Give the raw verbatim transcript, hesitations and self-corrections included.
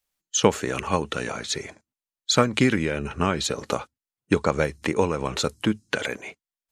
Sofian hautajaisiin. Sain kirjeen naiselta, joka väitti olevansa tyttäreni.